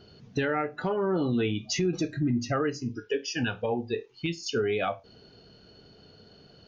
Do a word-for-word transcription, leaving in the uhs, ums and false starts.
There are currently two documentaries in production about the history of